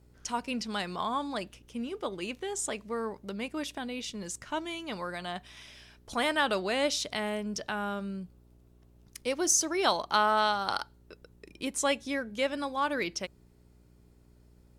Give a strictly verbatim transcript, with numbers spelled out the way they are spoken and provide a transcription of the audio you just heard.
talking to my mom, like, can you believe this? Like, we're, the Make-A-Wish Foundation is coming and we're going to plan out a wish. And um, it was surreal. Uh, it's like you're given a lottery ticket.